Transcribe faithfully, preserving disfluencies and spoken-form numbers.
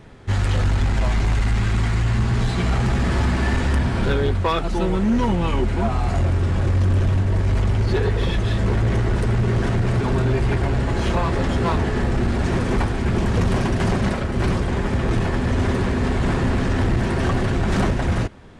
Devem pas ça maintenant là ou pas? Jongen, lig ik aan het slaap en slaap.